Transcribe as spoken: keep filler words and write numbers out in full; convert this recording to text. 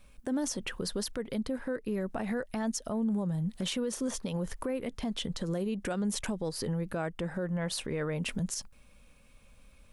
The message was whispered into her ear by her aunt's own woman as she was listening with great attention to Lady Drummond's troubles in regard to her nursery arrangements.